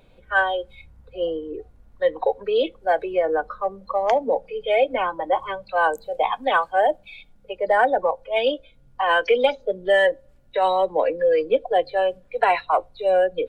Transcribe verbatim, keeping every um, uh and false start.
hai thì mình cũng biết là bây giờ là không có một cái ghế nào mà nó an toàn cho đảng nào hết. Thì cái đó là một cái uh, cái lesson learned cho mọi người, nhất là cho cái bài học cho những